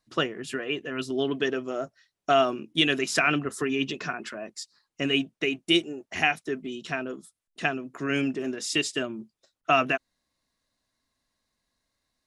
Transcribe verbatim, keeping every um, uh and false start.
players, right? There was a little bit of a, um, you know, they signed them to free agent contracts, and they they didn't have to be kind of kind of groomed in the system uh, that